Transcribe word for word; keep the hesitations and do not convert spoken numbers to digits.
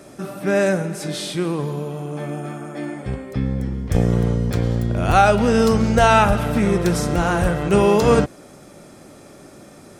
The fence ashore, I will not fear this life, nor